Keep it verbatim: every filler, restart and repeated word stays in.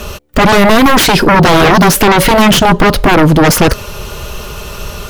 Podľa najnovších údajov dostali finančnú podporu v dôsledku